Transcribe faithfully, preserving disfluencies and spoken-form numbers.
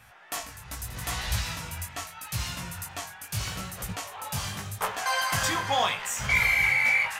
Two points.